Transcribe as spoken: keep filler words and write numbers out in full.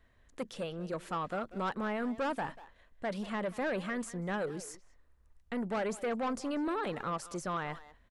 "The king, your father, like my own brother, but he had a very handsome nose." "And what is there wanting in mine?" asked Desire.